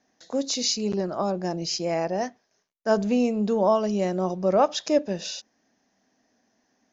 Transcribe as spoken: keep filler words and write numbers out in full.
skûtsjesilen organisearre, dat wienen doe allegear noch beropskippers.